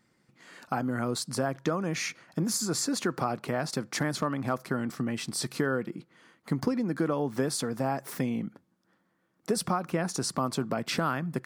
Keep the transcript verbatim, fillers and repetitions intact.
I'm your host, Zach Donish, and this is a sister podcast of Transforming Healthcare Information Security, completing the good old this or that theme. This podcast is sponsored by Chime, the